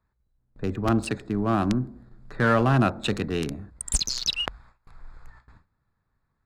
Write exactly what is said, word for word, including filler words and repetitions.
Page one sixty-one, Carolina chickadee.